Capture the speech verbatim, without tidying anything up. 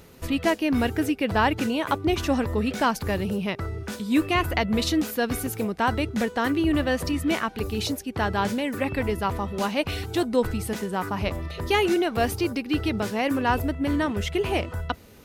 Africa के मरकजी किरदार के लिए अपने शोहर को ही कास्ट कर रही हैं। यूकैस एडमिशन सर्विसेज के मुताबिक बरतानवी यूनिवर्सिटीज में एप्लीकेशंस की तादाद में रिकॉर्ड इजाफा हुआ है, जो दो फीसद इजाफा है। क्या यूनिवर्सिटी डिग्री के बगैर मुलाजमत मिलना मुश्किल है?